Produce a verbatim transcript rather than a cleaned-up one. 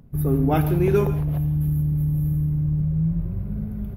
So you watch the needle.